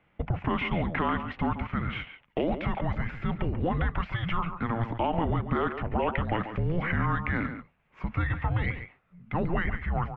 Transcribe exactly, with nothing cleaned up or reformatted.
A professional and kind from start to finish. All it took was a simple one-day procedure, and I was on my way back to rocking my full hair again. So take it from me. Don't wait if you are